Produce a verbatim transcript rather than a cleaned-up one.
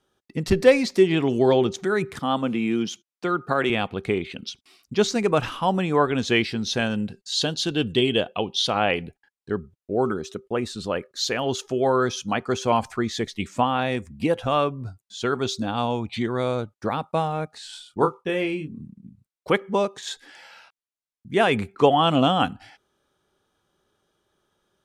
In today's digital world, it's very common to use third-party applications. Just think about how many organizations send sensitive data outside their borders to places like Salesforce, Microsoft three sixty-five, GitHub, ServiceNow, Jira, Dropbox, Workday, QuickBooks. Yeah, you could go on and on.